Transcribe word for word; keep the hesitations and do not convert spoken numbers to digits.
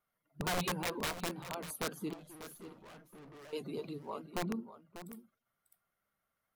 Why you have often heard such remarks, what do I really want to do?